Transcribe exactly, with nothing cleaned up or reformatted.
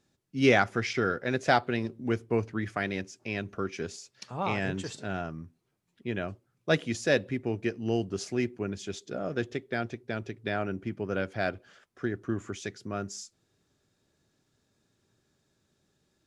Yeah, for sure. And it's happening with both refinance and purchase. Oh, and, interesting. Um, you know, like you said, people get lulled to sleep when it's just, oh, they tick down, tick down, tick down. And people that have had pre-approved for six months